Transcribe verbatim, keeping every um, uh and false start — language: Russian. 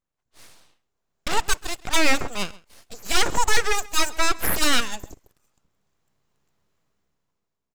Это прекрасно. Я с удовольствием пообщаюсь.